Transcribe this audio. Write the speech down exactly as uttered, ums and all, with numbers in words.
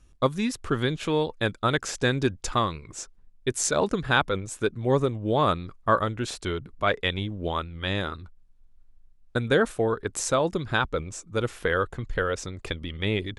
Of these provincial and unextended tongues, it seldom happens that more than one are understood by any one man, and therefore it seldom happens that a fair comparison can be made.